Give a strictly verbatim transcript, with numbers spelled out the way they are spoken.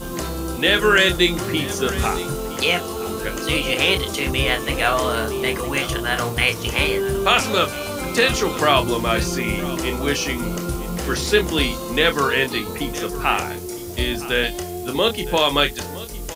Never-ending pizza pie. Yep. Okay. As soon as you hand it to me, I think I'll uh, make a wish on that old nasty hand. Possum, a potential problem I see in wishing for simply never-ending pizza pie is that the monkey paw might